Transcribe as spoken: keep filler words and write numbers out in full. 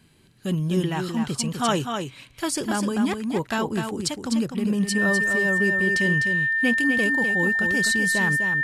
gần như là không thể tránh khỏi. Theo dự báo mới nhất của Cao ủy phụ trách công nghiệp Liên minh châu Âu Thierry Breton, nền kinh tế của khối có thể suy giảm